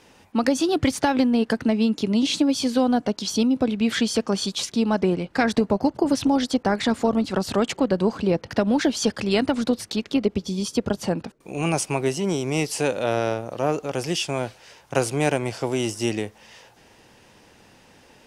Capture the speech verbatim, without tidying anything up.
В магазине представлены как новинки нынешнего сезона, так и всеми полюбившиеся классические модели. Каждую покупку вы сможете также оформить в рассрочку до двух лет. К тому же всех клиентов ждут скидки до пятидесяти процентов. У нас в магазине имеются э, различного размера меховые изделия.